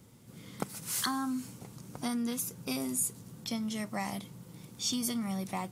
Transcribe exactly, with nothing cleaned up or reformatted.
Um, and this is Gingerbread. She's in really bad